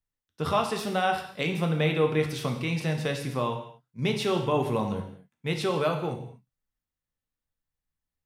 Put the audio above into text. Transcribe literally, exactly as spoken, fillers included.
De gast is vandaag een van de medeoprichters van Kingsland Festival, Mitchell Bovenlander. Mitchell, welkom.